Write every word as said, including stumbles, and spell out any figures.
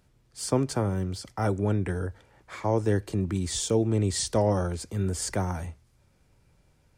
Sometimes I wonder how there can be so many stars in the sky.